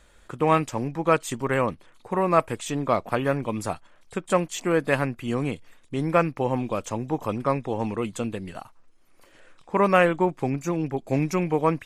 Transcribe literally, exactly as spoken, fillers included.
그동안 정부가 지불해온 코로나 백신과 관련 검사, 특정 치료에 대한 비용이 민간보험과 정부 건강보험으로 이전됩니다. 코로나십구 공중보건